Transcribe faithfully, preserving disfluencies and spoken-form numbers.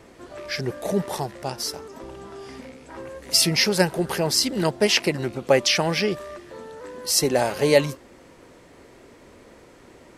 Je ne comprends pas ça. C'est une chose incompréhensible, n'empêche qu'elle ne peut pas être changée. C'est la réalité.